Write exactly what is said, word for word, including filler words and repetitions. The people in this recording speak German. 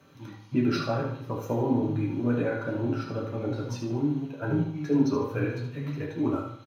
Wir beschreiben die Verformung gegenüber der kanonischen Repräsentation mit einem Tensorfeld, erklärt Ulla.